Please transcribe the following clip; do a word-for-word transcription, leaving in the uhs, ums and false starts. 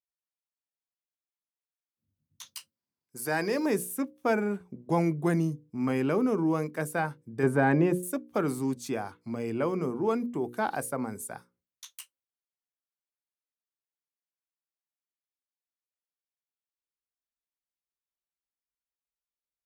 Zane mai siffar gwangwani mai launin ruwan ƙasa da zane siffar zuciya mai launin ruwan toka a samansa.